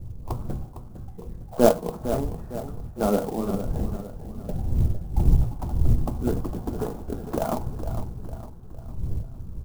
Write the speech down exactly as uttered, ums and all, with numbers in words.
That one, that one, that one. No, that one, no, that one, no, that one, no, that one. This, this, this, down, down, down, down, down.